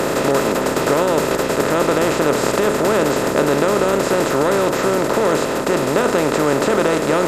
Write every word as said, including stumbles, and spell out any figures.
Morton, gone. The combination of stiff winds and the no-nonsense Royal Troon course did nothing to intimidate young